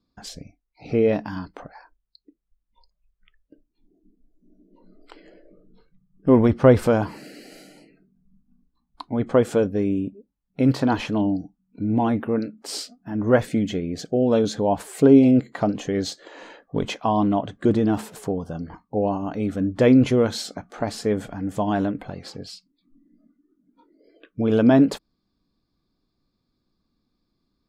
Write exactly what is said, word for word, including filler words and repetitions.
I see. Hear our prayer. Lord, we pray for we pray for the international migrants and refugees, all those who are fleeing countries which are not good enough for them, or are even dangerous, oppressive and violent places. We lament